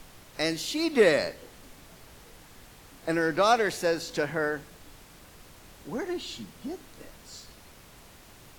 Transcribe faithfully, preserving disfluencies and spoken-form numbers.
And she did. And her daughter says to her, where does she get this?